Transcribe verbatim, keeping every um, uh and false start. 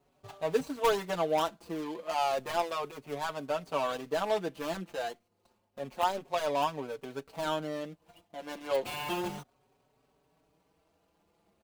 Now this is where you're going to want to uh, download, if you haven't done so already, download the jam track and try and play along with it. There's a count in, and then you'll